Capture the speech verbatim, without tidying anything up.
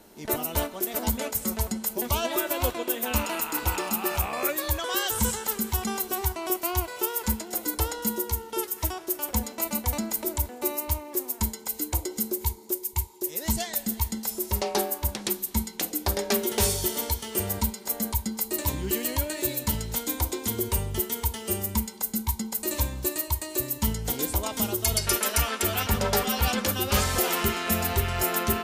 Y para la Coneja Mix, compadre, muévelo, Coneja. ¡Ay, no más! Y dice: uy, uy, uy, uy. Y eso va para todos los que quedaron llorando, compadre, alguna vez.